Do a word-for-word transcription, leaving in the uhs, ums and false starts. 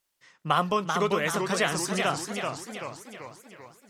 만 번 죽어도 애석하지 않습니다.